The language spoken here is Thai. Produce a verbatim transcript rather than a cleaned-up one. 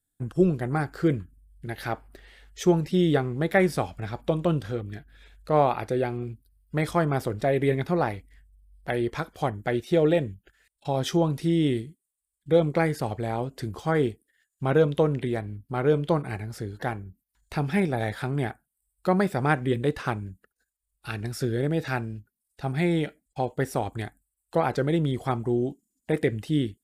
พุ่งกันมากขึ้นนะครับช่วงที่ยังไม่ใกล้สอบนะครับต้นต้นเทอมเนี่ยก็อาจจะยังไม่ค่อยมาสนใจเรียนกันเท่าไหร่ไปพักผ่อนไปเที่ยวเล่นพอช่วงที่เริ่มใกล้สอบแล้วถึงค่อยมาเริ่มต้นเรียนมาเริ่มต้นอ่านหนังสือกันทำให้หลายๆครั้งเนี่ยก็ไม่สามารถเรียนได้ทันอ่านหนังสือได้ไม่ทันทำให้พอไปสอบเนี่ยก็อาจจะไม่ได้มีความรู้ได้เต็มที่